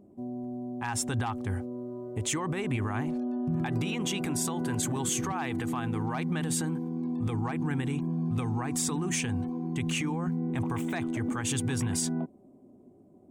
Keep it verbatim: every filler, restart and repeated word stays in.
Ask the doctor. It's your baby, right? At D and G Consultants, we'll strive to find the right medicine, the right remedy, the right solution to cure and perfect your precious business.